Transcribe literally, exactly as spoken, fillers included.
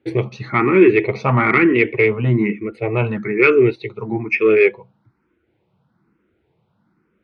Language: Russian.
В психоанализе как самое раннее проявление эмоциональной привязанности к другому человеку.